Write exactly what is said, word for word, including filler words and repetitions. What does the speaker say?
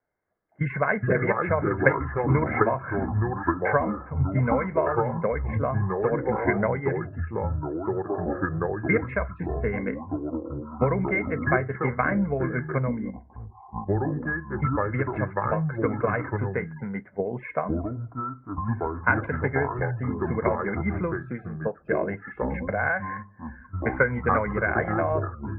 Die Schweizer Wirtschaft wächst nur schwach. Trump und die Neuwahlen in Deutschland sorgen für neue Risiken. Wirtschaftssysteme. Worum geht es bei der Gemeinwohlökonomie? Ist Wirtschaftswachstum gleichzusetzen mit Wohlstand? Herzlich begrüße ich Sie zu Radio Einfluss, unserem sozialistischen Gespräch. Wir fangen in der neuen Reihe an.